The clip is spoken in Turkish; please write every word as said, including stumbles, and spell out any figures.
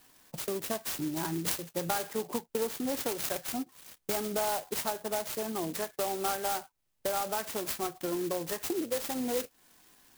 çalışacaksın yani bir şekilde. Belki hukuk bürosunda çalışacaksın. Yanında iş arkadaşların olacak ve onlarla beraber çalışmak durumunda olacaksın. Bir de senin